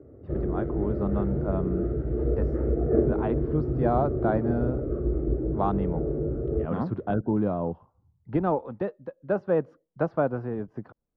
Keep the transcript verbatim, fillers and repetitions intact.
nicht mit dem Alkohol, sondern ähm, es beeinflusst ja deine Wahrnehmung. Ja, aber ja? Das tut Alkohol ja auch. Genau, und de, de, das wäre jetzt, das war das jetzt